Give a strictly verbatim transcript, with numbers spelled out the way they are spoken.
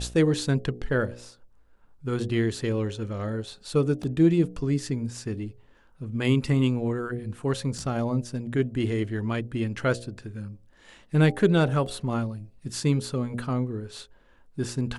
They were sent to Paris, those dear sailors of ours, so that the duty of policing the city, of maintaining order, enforcing silence and good behavior might be entrusted to them. And I could not help smiling. It seemed so incongruous, this entire